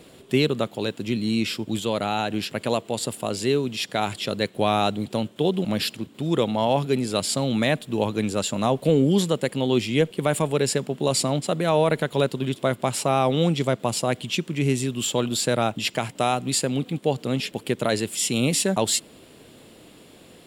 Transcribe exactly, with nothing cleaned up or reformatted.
da coleta de lixo, os horários, para que ela possa fazer o descarte adequado. Então, toda uma estrutura, uma organização, um método organizacional com o uso da tecnologia que vai favorecer a população, saber a hora que a coleta do lixo vai passar, onde vai passar, que tipo de resíduo sólido será descartado. Isso é muito importante porque traz eficiência, auxílio